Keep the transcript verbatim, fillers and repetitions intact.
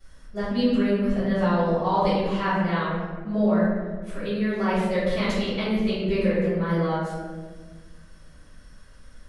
Let me bring with an avowal all that you have now, more, for in your life there can't be anything bigger than my love.